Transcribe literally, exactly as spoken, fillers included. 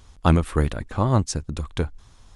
"I'm afraid I can't," said the doctor.